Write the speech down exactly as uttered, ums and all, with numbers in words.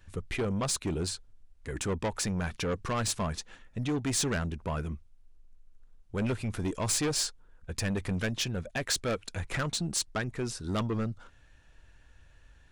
For pure musculars, go to a boxing match or a prize fight and you'll be surrounded by them. When looking for the osseous, attend a convention of expert accountants, bankers, lumbermen,